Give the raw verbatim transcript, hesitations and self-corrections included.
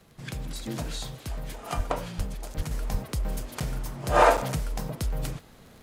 Let's do this.